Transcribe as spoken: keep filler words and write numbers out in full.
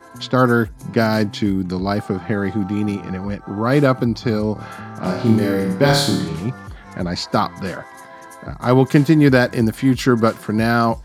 starter guide to the life of Harry Houdini, and it went right up until uh, he married Bess Houdini, and I stopped there. Uh, I will continue that in the future, but for now,